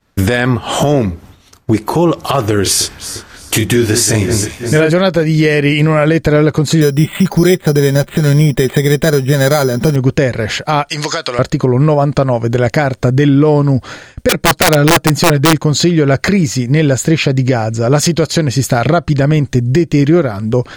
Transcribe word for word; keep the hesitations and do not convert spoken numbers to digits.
them home. We call others to do the same. Nella giornata di ieri, in una lettera al Consiglio di sicurezza delle Nazioni Unite, il segretario generale Antonio Guterres ha invocato l'articolo novantanove della Carta dell'ONU per portare all'attenzione del Consiglio la crisi nella striscia di Gaza. La situazione si sta rapidamente deteriorando